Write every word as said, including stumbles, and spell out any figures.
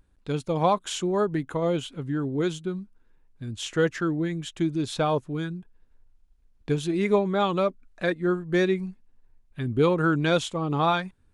Does the hawk soar because of your wisdom and stretch her wings to the south wind? Does the eagle mount up at your bidding and build her nest on high?